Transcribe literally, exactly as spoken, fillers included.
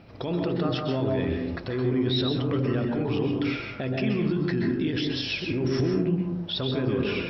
Como tratasse por alguém que tem a obrigação de partilhar com os outros aquilo de que estes, no fundo, são credores.